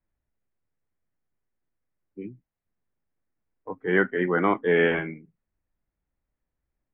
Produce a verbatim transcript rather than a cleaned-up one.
Sí. Ok, ok, bueno, eh,